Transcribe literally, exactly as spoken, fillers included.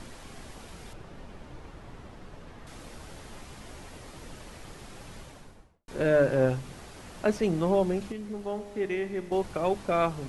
É, é. Assim, normalmente eles não vão querer rebocar o carro,